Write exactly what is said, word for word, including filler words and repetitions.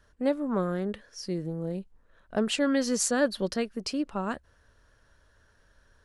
Never mind, soothingly. I'm sure Missus Sudds will take the teapot.